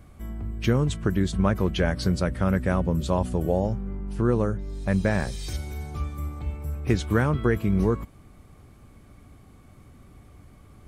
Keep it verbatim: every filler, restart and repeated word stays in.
Jones produced Michael Jackson's iconic albums Off the Wall, Thriller, and Bad. His groundbreaking work